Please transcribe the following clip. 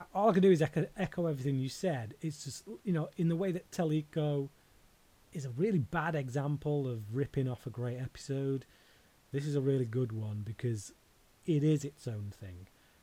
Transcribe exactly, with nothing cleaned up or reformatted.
all I can do is echo, echo everything you said. It's just, you know, in the way that Teleco is a really bad example of ripping off a great episode, this is a really good one because it is its own thing.